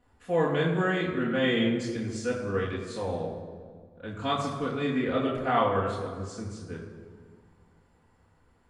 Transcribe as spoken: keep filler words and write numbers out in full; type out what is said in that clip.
For memory remains in the separated soul, and consequently the other powers of the sensitive.